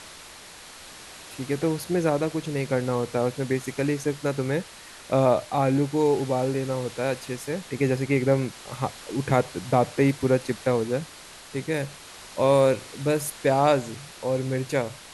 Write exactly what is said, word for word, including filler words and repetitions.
ठीक है, तो उसमें ज़्यादा कुछ नहीं करना होता है, उसमें बेसिकली सिर्फ ना तुम्हें अ, आलू को उबाल देना होता है अच्छे से, ठीक है, जैसे कि एकदम हा- उठा दाबते ही पूरा चिपटा हो जाए, ठीक है। और बस प्याज और मिर्चा